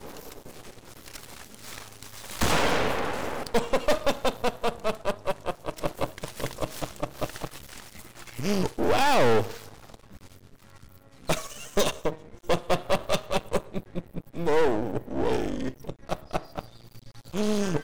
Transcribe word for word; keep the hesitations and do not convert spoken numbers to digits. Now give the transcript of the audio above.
Wow! No, whoa.